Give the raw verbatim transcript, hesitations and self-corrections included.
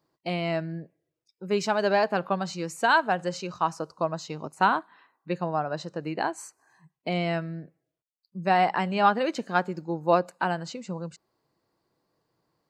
ואישה מדברת על כל מה שהיא עושה, ועל זה שהיא יכולה לעשות כל מה שהיא רוצה, והיא כמובן לובשת אדידס. ואני אמרתי לי שקראתי תגובות על אנשים שאומרים